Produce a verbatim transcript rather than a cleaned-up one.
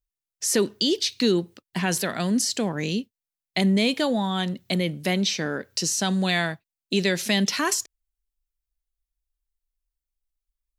So each goop has their own story, and they go on an adventure to somewhere either fantastic